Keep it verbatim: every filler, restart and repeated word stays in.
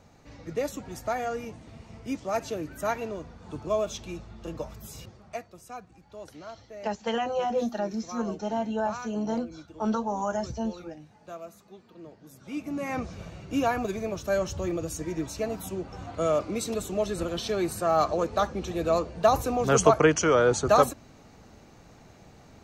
gde su pristajali i plaćali carinu dubrovački trgovci. Eto sad i to znate. Castellani era in tradizio literario ascendent, ondo govora censure. Da vas kulturno uzdignem i ajmo da vidimo šta još to ima da se vidi u Sjenicu. Uh, mislim da su možda završili sa ovoj takmičenje, da, da li se možda... Nešto pričaju, a je se...